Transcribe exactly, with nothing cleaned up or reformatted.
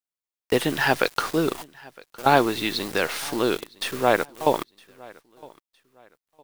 They didn't have a clue that I was using their flute to write a poem.